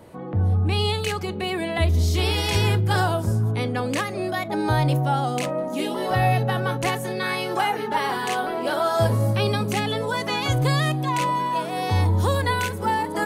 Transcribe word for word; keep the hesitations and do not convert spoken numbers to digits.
Me and you could be relationship goals, and don't nothing but the money for you. Worry about my past and I ain't worried about yours. Ain't no telling where this could go. Yeah. Who knows what the